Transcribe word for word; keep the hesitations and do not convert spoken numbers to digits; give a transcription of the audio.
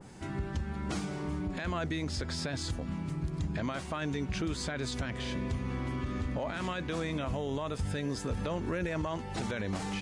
Am I being successful? Am I finding true satisfaction? Or am I doing a whole lot of things that don't really amount to very much?